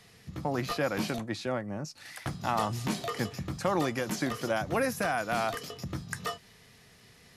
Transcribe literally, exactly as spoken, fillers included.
Holy shit, I shouldn't be showing this. Um, could totally get sued for that. What is that? Uh,